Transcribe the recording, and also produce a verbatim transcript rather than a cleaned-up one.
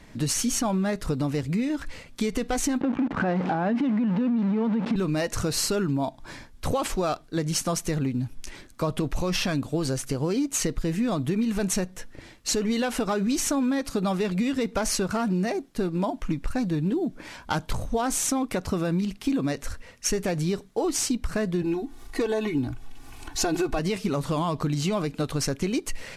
de six cents mètres d'envergure qui était passé un peu plus près, à un virgule deux million de kilomètres seulement, trois fois la distance Terre-Lune. Quant au prochain gros astéroïde, c'est prévu en deux mille vingt-sept. Celui-là fera huit cents mètres d'envergure et passera nettement plus près de nous, à trois cent quatre-vingt mille kilomètres, c'est-à-dire aussi près de nous que la Lune. Ça ne veut pas dire qu'il entrera en collision avec notre satellite,